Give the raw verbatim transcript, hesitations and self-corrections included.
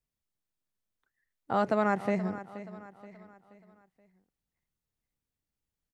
اه طبعا عارفاها.